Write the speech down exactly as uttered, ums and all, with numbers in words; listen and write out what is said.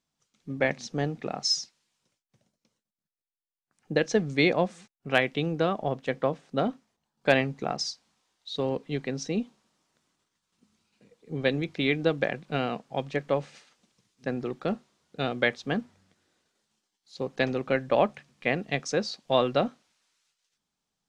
batsman class. That's a way of writing the object of the current class. So you can see when we create the bat, uh, object of Tendulkar uh, batsman, so Tendulkar dot can access all the